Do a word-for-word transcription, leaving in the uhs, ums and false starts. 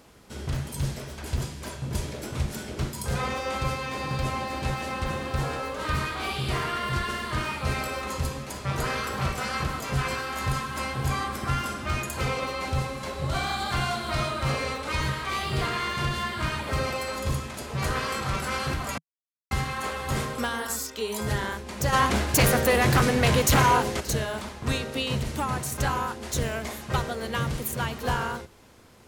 Taste of food, I come and make it harder. We be the party starter, bubbling up, it's like lava.